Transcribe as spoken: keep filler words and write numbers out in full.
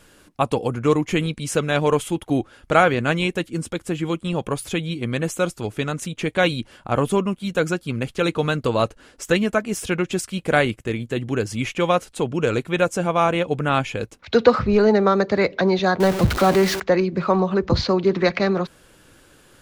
A to od doručení písemného rozsudku. Právě na něj teď Inspekce životního prostředí i Ministerstvo financí čekají a rozhodnutí tak zatím nechtěli komentovat. Stejně tak i Středočeský kraj, který teď bude zjišťovat, co bude likvidace havárie obnášet. V tuto chvíli nemáme tedy ani žádné podklady, z kterých bychom mohli posoudit, v jakém rozsahu